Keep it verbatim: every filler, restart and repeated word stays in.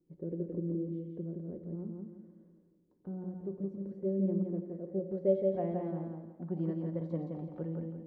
втори да промениш това, това и това. А, това, което си посетил, няма как. Ако посетиш края на годината, да речем, си първи